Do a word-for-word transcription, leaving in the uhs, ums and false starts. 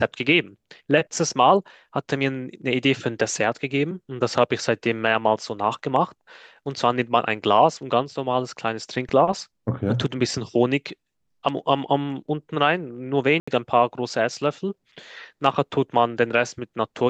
Rezept gegeben. Letztes Mal hat er mir eine Idee für ein Dessert gegeben und das habe ich seitdem mehrmals so nachgemacht. Und zwar nimmt man ein Glas, ein ganz normales kleines Trinkglas Okay. und tut ein bisschen Honig am, am, am unten rein, nur wenig, ein paar große Esslöffel. Nachher tut man den Rest mit Natur